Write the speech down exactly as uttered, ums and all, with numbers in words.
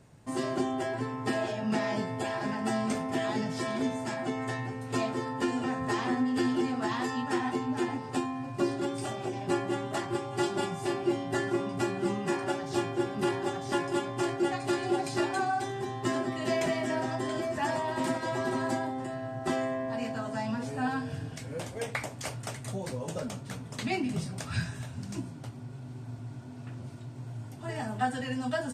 便利でしょこれあのガズレレのガズ